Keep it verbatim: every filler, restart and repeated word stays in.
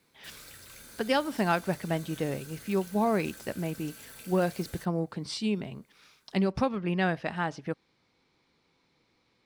But the other thing I would recommend you doing, if you're worried that maybe work has become all consuming, and you'll probably know if it has, if you're